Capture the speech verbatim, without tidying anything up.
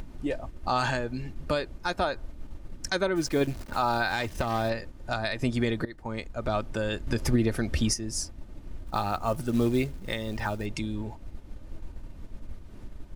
Yeah. Um, but I thought, I thought it was good. Uh, I thought, uh, I think you made a great point about the, the three different pieces uh, of the movie and how they do